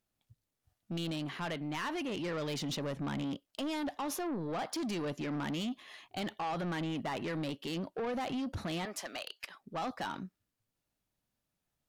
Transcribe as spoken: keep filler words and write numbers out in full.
meaning how to navigate your relationship with money, and also what to do with your money and all the money that you're making or that you plan to make. Welcome.